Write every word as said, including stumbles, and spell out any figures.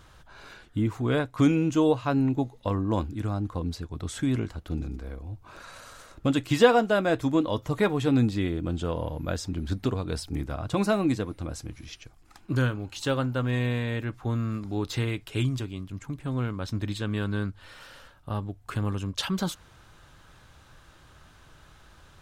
이후에 근조 한국 언론 이러한 검색어도 수위를 다퉜는데요. 먼저 기자간담회 두 분 어떻게 보셨는지 먼저 말씀 좀 듣도록 하겠습니다. 정상은 기자부터 말씀해 주시죠. 네, 뭐 기자간담회를 본 뭐 제 개인적인 좀 총평을 말씀드리자면은 아, 뭐 그야말로 좀 참사